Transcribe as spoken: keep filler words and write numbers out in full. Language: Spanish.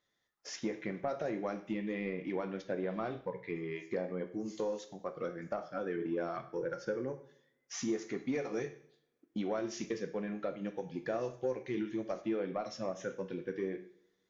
Si es que empata, igual tiene, igual no estaría mal porque queda nueve puntos con cuatro de desventaja, debería poder hacerlo. Si es que pierde, igual sí que se pone en un camino complicado porque el último partido del Barça va a ser contra el Atlético,